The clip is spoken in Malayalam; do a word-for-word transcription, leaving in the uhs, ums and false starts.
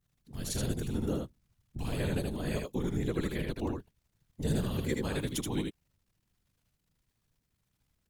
മശാനത്തിൽ നിന്ന് ഭയാനകമായ ഒരു നിലവിളി കേട്ടപ്പോൾ ഞാൻ ആകെ മരവിച്ചുപോയി.